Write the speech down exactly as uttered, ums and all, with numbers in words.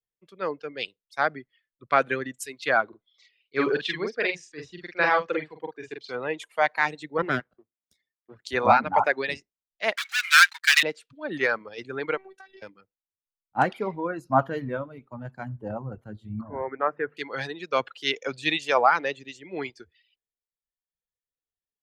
não também, sabe, do padrão ali de Santiago. Eu eu tive uma experiência específica que na real também foi um pouco decepcionante, que foi a carne de guanaco, porque lá na Guanaco? Patagônia é, o guanaco, cara, ele é tipo uma lhama, ele lembra muito a lhama. Ai, que horror, eles matam a lhama e comem a carne dela, tadinha. Come, nossa, eu fiquei morrendo de dó, porque eu dirigia lá, né, dirigi muito.